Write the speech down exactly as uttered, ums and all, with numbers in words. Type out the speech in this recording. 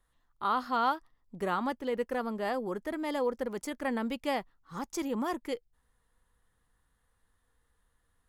ஆஹா, கிராமத்துல இருக்கறவங்க ஒருத்தர் மேல ஒருத்தர் வச்சிருக்கற நம்பிக்கை ஆச்சரியமா இருக்கு.